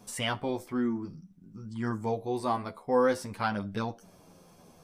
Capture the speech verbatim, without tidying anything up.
sample through your vocals on the chorus and kind of built